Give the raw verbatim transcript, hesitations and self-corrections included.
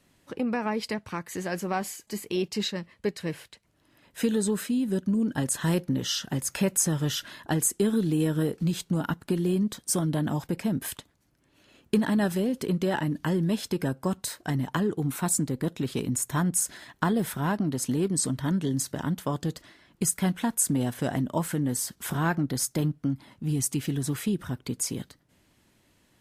Im Bereich der Praxis, also was das Ethische betrifft. Philosophie wird nun als heidnisch, als ketzerisch, als Irrlehre nicht nur abgelehnt, sondern auch bekämpft. In einer Welt, in der ein allmächtiger Gott, eine allumfassende göttliche Instanz, alle Fragen des Lebens und Handelns beantwortet, ist kein Platz mehr für ein offenes, fragendes Denken, wie es die Philosophie praktiziert.